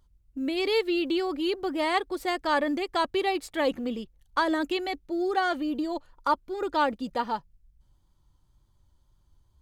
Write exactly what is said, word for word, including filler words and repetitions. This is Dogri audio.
मेरे वीडियो गी बगैर कुसै कारण दे कापीराइट स्ट्राइक मिली। हालां के में पूरा वीडियो आपूं रिकार्ड कीता हा।